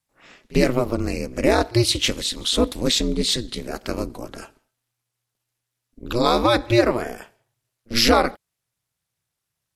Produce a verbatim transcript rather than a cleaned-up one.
первого ноября тысяча восемьсот восемьдесят девятого года. Глава первая. Жарко.